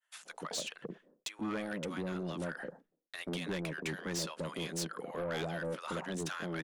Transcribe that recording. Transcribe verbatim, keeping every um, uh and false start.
the question, do I or do I not love her? And again, I can return myself no answer, or rather, for the hundredth time, I